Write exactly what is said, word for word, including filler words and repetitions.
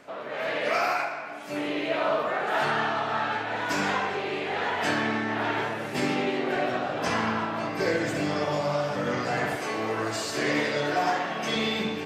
There's no other life for a sailor like me.